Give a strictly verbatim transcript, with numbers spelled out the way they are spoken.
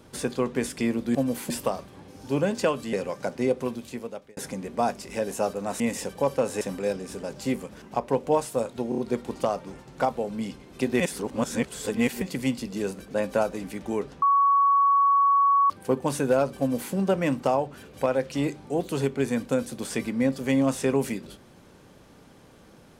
o setor pesqueiro do como Estado. Durante a audiência, a cadeia produtiva da pesca em debate, realizada na ciência Cota Z Assembleia Legislativa, a proposta do deputado Cabo Almi, que demonstrou um exemplo, em cento e vinte dias da entrada em vigor, foi considerado como fundamental para que outros representantes do segmento venham a ser ouvidos.